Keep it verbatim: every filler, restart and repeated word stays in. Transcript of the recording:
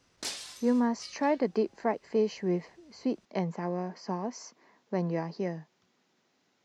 you must try the Deep Fried Fish with Sweet and Sour Sauce when you are here